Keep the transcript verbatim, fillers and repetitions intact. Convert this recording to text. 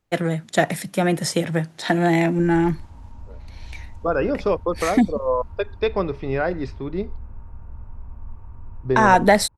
Serve, cioè effettivamente serve, cioè non è un... Guarda, io so, poi tra l'altro, te, te quando finirai gli studi? Bene o Ah, male? adesso